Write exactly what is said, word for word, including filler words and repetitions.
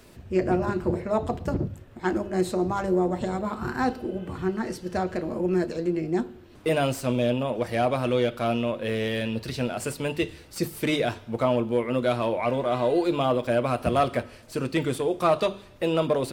iyo dhalaanka wax loo qabto waxaan ognahay Soomaaliya waa waxyaabaha aan aad ugu baahanahay isbitaalkan waa uga mahad celinaynaa inaan sameeyno waxyaabaha loo yaqaano ee nutritional assessment si free ah bukaan walba oo cunug ah oo caruur ah oo u imaado qaybaha talaalka si routiinkiisa u qaato in number